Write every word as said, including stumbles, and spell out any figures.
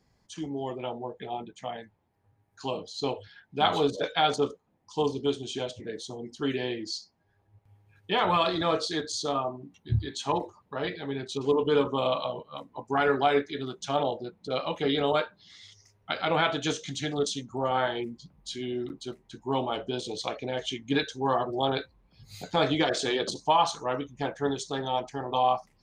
two more that I'm working on to try and close. So that was as of close of business yesterday. So in three days. Yeah, well, you know, it's it's um, it's hope, right? I mean, it's a little bit of a, a, a brighter light at the end of the tunnel. That uh, okay, you know what? I, I don't have to just continuously grind to to to grow my business. I can actually get it to where I want it. I kind of like you guys say, it's a faucet, right? We can kind of turn this thing on, turn it off.